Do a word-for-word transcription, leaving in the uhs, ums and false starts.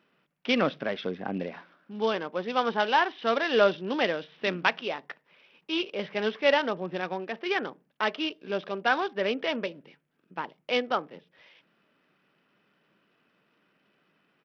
¿Qué nos traes hoy, Andrea? Bueno, pues hoy vamos a hablar sobre los números, zenbakiak. Y es que en euskera no funciona con castellano. Aquí los contamos de veinte en veinte. Vale, entonces...